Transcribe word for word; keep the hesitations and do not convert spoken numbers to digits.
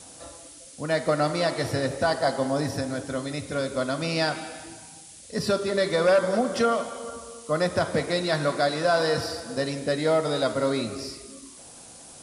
una economía que se destaca, como dice nuestro ministro de Economía. Eso tiene que ver mucho con estas pequeñas localidades del interior de la provincia.